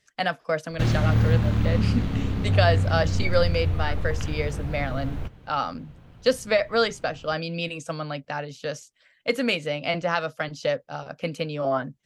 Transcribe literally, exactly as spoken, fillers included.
And of course, I'm gonna shout out Jordan Lipkin because uh, she really made my first two years of Maryland um, just ve- really special. I mean, meeting someone like that is just, it's amazing. And to have a friendship uh, continue on